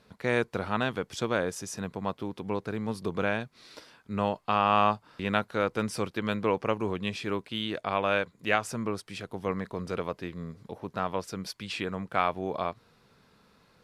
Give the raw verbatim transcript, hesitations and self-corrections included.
Také trhané vepřové, jestli si nepamatuju, to bylo tedy moc dobré. No a jinak ten sortiment byl opravdu hodně široký, ale já jsem byl spíš jako velmi konzervativní. Ochutnával jsem spíš jenom kávu a